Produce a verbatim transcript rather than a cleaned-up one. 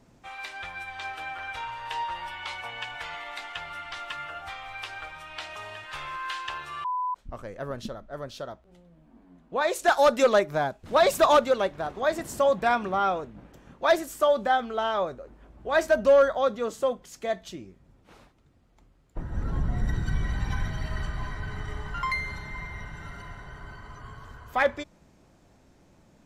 Okay, everyone shut up. Everyone shut up. Why is the audio like that? Why is the audio like that? Why is it so damn loud? Why is it so damn loud? Why is the door audio so sketchy? Five people.